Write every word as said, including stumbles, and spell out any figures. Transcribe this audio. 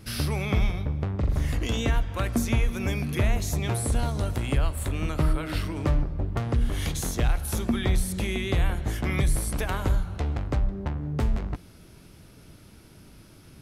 Шум, я по дивным песням соловьев нахожу, сердцу близкие места.